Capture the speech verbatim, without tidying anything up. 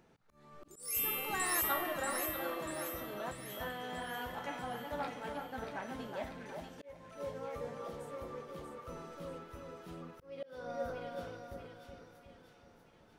Kamu udah pernah main belum? Uh, Oke, okay, kalau gitu langsung aja kita bertanding ya.